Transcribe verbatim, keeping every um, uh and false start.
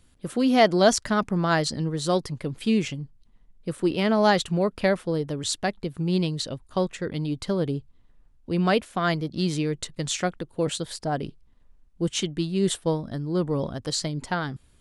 If we had less compromise and resulting confusion, if we analyzed more carefully the respective meanings of culture and utility, we might find it easier to construct a course of study, which should be useful and liberal at the same time.